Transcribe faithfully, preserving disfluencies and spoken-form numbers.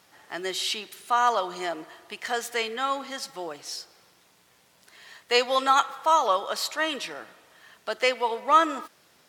and the sheep follow him because they know his voice. They will not follow a stranger, but they will run